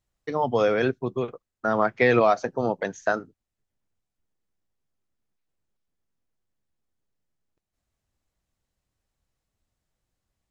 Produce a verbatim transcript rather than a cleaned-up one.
como poder ver el futuro, nada más que lo haces como pensando.